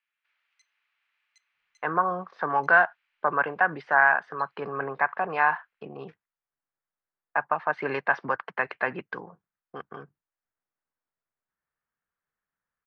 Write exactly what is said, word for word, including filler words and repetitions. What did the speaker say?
Emang semoga pemerintah bisa semakin meningkatkan ya ini, apa, fasilitas buat kita-kita gitu. Mhm.